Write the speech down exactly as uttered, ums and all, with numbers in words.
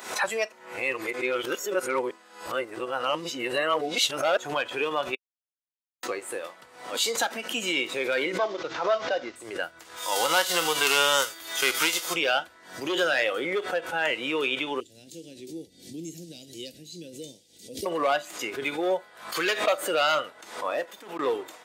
차중에 이런 메디컬 뉴스가 들어오고 어, 이거가 나무시 여자라고 무시가 정말 저렴하게 수가 있어요. 어, 신차 패키지 저희가 일 번부터 사 번까지 있습니다. 어, 원하시는 분들은 저희 브리지 코리아 무료 전화예요. 일육팔팔 이오이육으로 전화하셔가지고 문의 상담 예약하시면서 어떤 걸로 하실지, 그리고 블랙박스랑 어, 애프터블로우